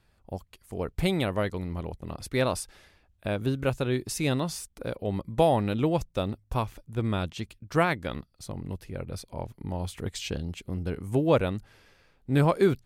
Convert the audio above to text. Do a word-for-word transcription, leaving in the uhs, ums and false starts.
och får pengar varje gång de här låtarna spelas. Eh, vi berättade ju senast eh, om barnlåten Puff the Magic Dragon som noterades av Master Exchange under våren. Nu har ut,